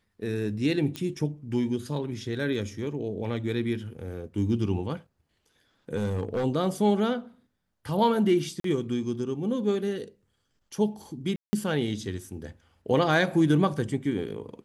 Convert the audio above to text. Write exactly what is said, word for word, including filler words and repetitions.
E, diyelim ki çok duygusal bir şeyler yaşıyor. O ona göre bir e, duygu durumu var. E, ondan sonra tamamen değiştiriyor duygu durumunu böyle çok bir saniye içerisinde. Ona ayak uydurmak da çünkü